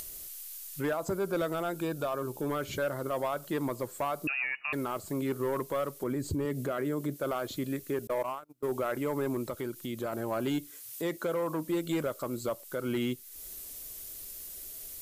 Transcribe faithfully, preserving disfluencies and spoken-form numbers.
रियासत तेलंगाना के दारुल हुकूमत शहर हैदराबाद के मज़फ़्फ़ात में नारसिंगी रोड पर पुलिस ने गाड़ियों की तलाशी के दौरान दो गाड़ियों में मुंतकिल की जाने वाली एक करोड़ रुपये की रकम जब्त कर ली।